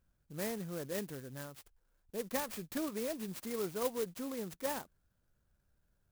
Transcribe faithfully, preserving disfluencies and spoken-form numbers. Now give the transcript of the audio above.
The man who had entered announced, "They've captured two of the engine stealers over at Julian's Gap."